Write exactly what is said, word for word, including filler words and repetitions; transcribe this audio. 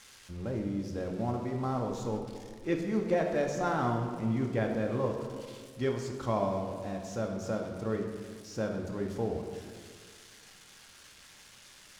ladies that want to be models. So if you've got that sound and you've got that look, give us a call at seven seven three, seven three four.